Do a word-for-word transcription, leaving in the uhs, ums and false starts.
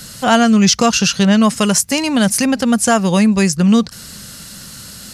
אל לנו לשכוח ששכנינו הפלסטינים מנצלים את המצב ורואים בו הזדמנות